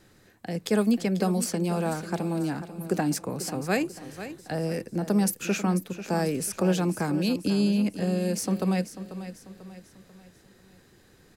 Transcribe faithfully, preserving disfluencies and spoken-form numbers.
kierownikiem domu seniora Harmonia w Gdańsku-Osowej. Natomiast przyszłam tutaj z koleżankami i są to moje